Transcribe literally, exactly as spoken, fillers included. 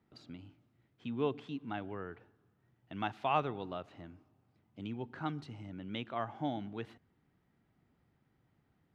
loves me. He will keep my word, and my Father will love him, and he will come to him and make our home with him.